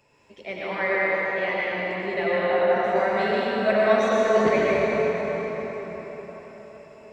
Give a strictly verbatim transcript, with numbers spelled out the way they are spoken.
and art and, you know, performing, but also for the creative